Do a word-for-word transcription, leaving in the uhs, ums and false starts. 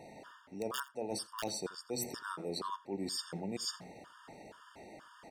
Llevat de les classes destinades a la policia municipal.